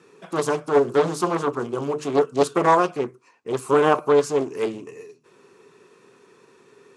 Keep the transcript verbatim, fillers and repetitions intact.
Exacto, entonces eso me sorprendió mucho. Yo, yo esperaba que él fuera pues el, el,